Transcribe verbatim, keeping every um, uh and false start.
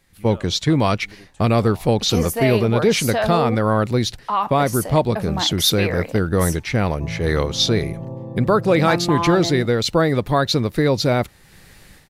focus too much on other folks in the field. In addition to Khan, there are at least five Republicans who say that they're going to challenge A O C. In Berkeley Heights, New Jersey, they're spraying the parks and the fields after